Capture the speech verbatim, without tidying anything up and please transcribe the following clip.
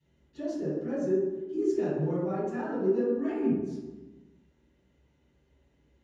Just at present, he's got more vitality than brains.